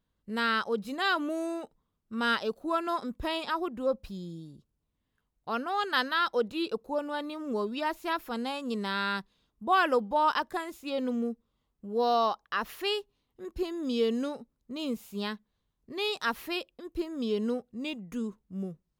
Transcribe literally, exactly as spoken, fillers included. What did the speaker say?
na ogyinaa mu ma ekuo no mpɛn ahodoɔ pii. Ɔno na na odi ekuo no anim wɔ wiase afanan nyinaa bɔɔlo bɔ akansie no mu wɔ afe mpem mmienu ne nsia ne afe mpem mmienu ne du mu.